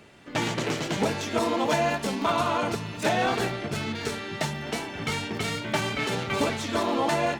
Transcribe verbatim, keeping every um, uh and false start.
What you gonna wear tomorrow? Tell me. What you gonna wear